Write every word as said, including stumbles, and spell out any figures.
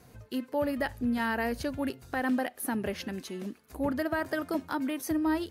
ഇപ്പോൾ ഇത് ഞായറാഴ്ച കൂടി പരമ്പര സംപ്രേഷണം ചെയ്യും. കൂടുതൽ വാർത്തകൾക്കും അപ്ഡേറ്റ്സിനുമായി